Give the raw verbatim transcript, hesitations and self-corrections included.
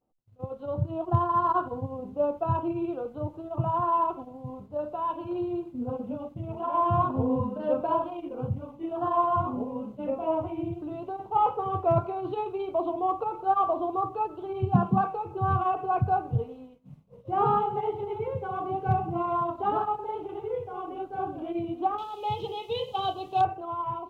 L'autre jour sur la route de Paris, l'autre jour sur la route de Paris, l'autre jour sur la route de Paris, l'autre jour sur la route de Paris. Plus de trois cents coqs je vis, bonjour mon coq noir, bonjour mon coq gris, à toi coq noir, à toi coq gris. Jamais je n'ai vu tant de coqs noirs, jamais je n'ai vu tant de coqs gris, jamais je n'ai vu tant de coqs noirs.